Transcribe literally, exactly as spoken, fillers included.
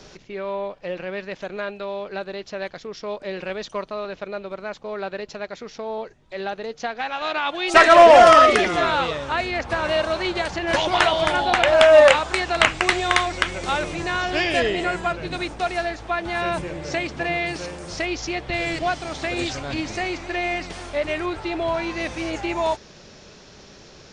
El revés de Fernando, la derecha de Acasuso, el revés cortado de Fernando Verdasco, la derecha de Acasuso, en la derecha ganadora. Winner. Ahí está, ahí está, de rodillas en el suelo Fernando Verdasco, aprieta los puños, al final sí. terminó el partido, victoria de España, seis tres, seis siete, cuatro seis y seis tres en el último y definitivo.